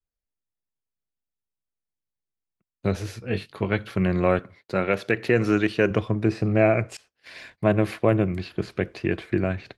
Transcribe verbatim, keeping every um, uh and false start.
Das ist echt korrekt von den Leuten. Da respektieren sie dich ja doch ein bisschen mehr, als meine Freundin mich respektiert vielleicht.